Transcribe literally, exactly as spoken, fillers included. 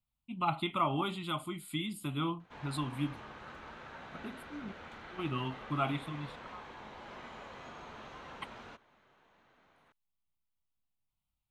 Embarquei pra hoje, já fui e fiz, entendeu? Resolvido. Até que foi, foi não, com o nariz todo.